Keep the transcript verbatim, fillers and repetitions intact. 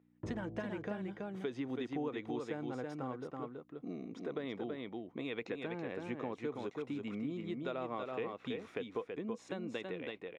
Tu sais, dans le temps, à l'école, vous faisiez vos dépôts avec vos scènes dans la petite enveloppe. Mmh, c'était bien beau. beau. Mais avec le temps, ce jeu compte-là vous a coûté des milliers de dollars en frais, puis vous ne faites pas une scène d'intérêt.